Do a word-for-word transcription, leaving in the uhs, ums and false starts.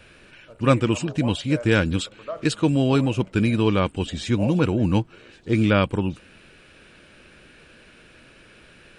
Durante los últimos siete años es como hemos obtenido la posición número uno en la producción